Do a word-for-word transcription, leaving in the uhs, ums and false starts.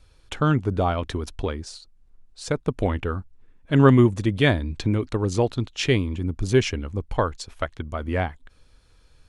turned the dial to its place, set the pointer, and removed it again to note the resultant change in the position of the parts affected by the act.